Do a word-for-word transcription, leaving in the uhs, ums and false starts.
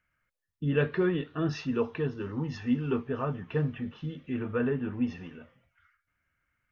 Il accueille ainsi l'orchestre de Louisville, l'Opéra du Kentucky et le Ballet de Louisville.